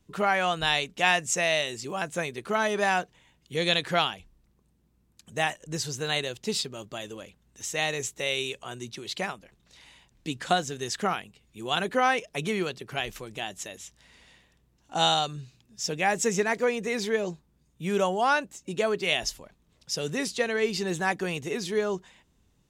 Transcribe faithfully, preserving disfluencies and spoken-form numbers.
cry all night. God says you want something to cry about, you're going to cry. That This was the night of Tisha B'Av, by the way, the saddest day on the Jewish calendar, because of this crying. You want to cry? I give you what to cry for, God says. Um, so God says you're not going into Israel. You don't want, you get what you ask for. So this generation is not going into Israel.